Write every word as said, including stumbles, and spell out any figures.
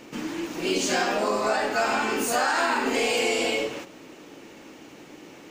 We shall overcome someday.